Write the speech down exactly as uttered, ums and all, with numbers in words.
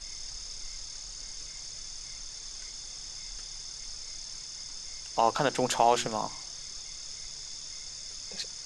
哦，看的中超是吗？